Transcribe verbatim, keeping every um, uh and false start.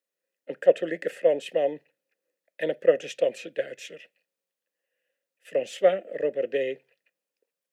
een katholieke Fransman en een protestantse Duitser. François Roberdet,